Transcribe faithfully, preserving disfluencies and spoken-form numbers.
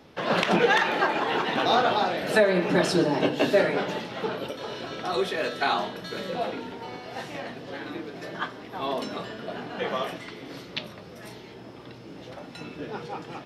Very impressed with that. Very. I wish I had a towel. Oh no. Hey, Bob.